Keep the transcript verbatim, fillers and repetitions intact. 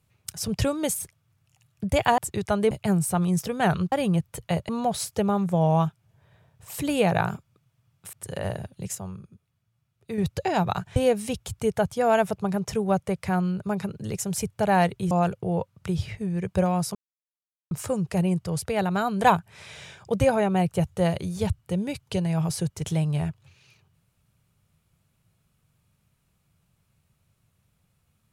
som trummis, det är utan det är ensam instrument. Det är inget, eh, måste man vara flera att, eh, liksom utöva. Det är viktigt att göra för att man kan tro att det kan, man kan liksom sitta där i sal och bli hur bra som funkar inte att spela med andra. Och det har jag märkt jätte, jättemycket när jag har suttit länge